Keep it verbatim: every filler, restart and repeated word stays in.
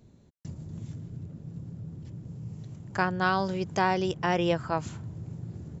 канал виталий орехов